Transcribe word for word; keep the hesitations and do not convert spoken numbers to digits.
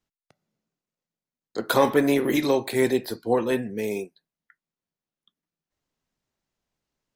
The company relocated to Portland, Maine.